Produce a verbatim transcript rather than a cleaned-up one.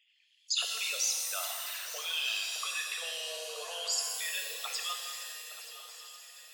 사돌이었습니다. 오늘 국가대표로 승리는 마지막